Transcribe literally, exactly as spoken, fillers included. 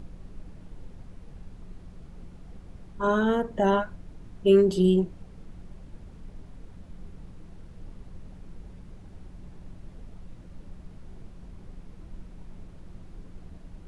Ah, tá. Entendi.